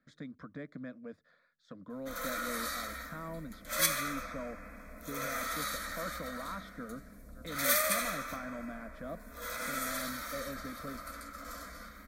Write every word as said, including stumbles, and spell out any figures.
interesting predicament with some girls that were out of town and some injuries, so they had just a partial roster in their semifinal matchup, and as they played